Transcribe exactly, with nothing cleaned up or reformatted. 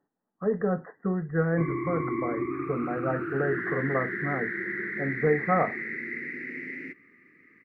I got two giant bug bites on my right leg from last night, and they hurt.